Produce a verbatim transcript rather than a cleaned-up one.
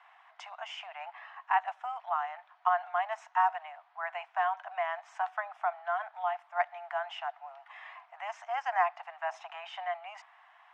to a shooting at a Food Lion on Minas Avenue, where they found a man suffering from non-life-threatening gunshot wound. This is an active investigation, and news...